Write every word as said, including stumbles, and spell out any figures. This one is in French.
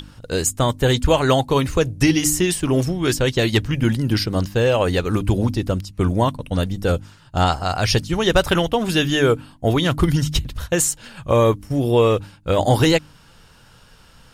Euh, c'est un territoire, là encore une fois, délaissé selon vous. C'est vrai qu'il y a, il y a plus de lignes de chemin de fer. Il y a, l'autoroute est un petit peu loin quand on habite à, à, à Châtillon. Il y a pas très longtemps, vous aviez euh, envoyé un communiqué de presse euh, pour euh, en réaction.